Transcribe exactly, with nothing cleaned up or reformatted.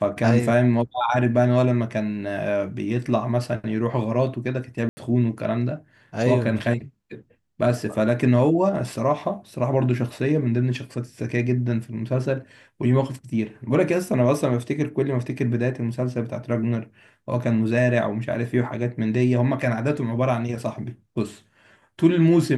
فكان ايوه. فاهم هو عارف بقى ان هو لما كان آه، بيطلع مثلا يروح غارات وكده كانت هي بتخون والكلام ده. فهو ايوه. كان خايف كده. بس فلكن هو الصراحة الصراحة برضو شخصية من ضمن الشخصيات الذكية جدا في المسلسل. وليه مواقف كتير بقول لك. اصلا انا اصلا بفتكر كل ما افتكر بداية المسلسل بتاعت راجنر. هو كان مزارع ومش عارف ايه وحاجات من دي. هما كان عاداتهم عبارة عن ايه يا صاحبي؟ بص، طول الموسم